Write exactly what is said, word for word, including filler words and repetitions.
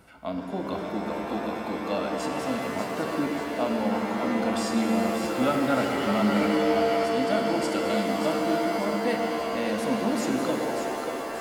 あの、こうか不幸か不幸か不幸か、石破さんと全くあの国民から信用が不安だらけ、不満だらけなんですね。じゃあどうしたらいいのかというところで、えー、そのどうするかを